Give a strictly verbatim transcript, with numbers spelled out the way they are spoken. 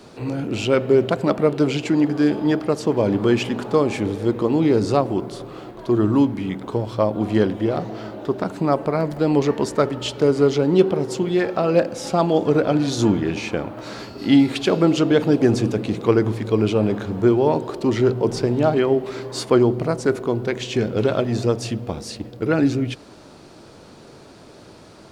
żeby tak naprawdę w życiu nigdy nie pracowali, bo jeśli ktoś wykonuje zawód, który lubi, kocha, uwielbia, to tak naprawdę może postawić tezę, że nie pracuje, ale samo realizuje się. I chciałbym, żeby jak najwięcej takich kolegów i koleżanek było, którzy oceniają swoją pracę w kontekście realizacji pasji. Realizujcie